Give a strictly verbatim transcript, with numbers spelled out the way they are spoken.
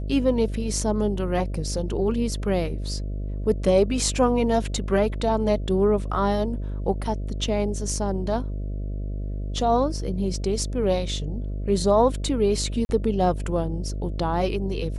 Even if he summoned Arrakis and all his braves, would they be strong enough to break down that door of iron or cut the chains asunder? Charles, in his desperation, resolved to rescue the beloved ones or die in the effort.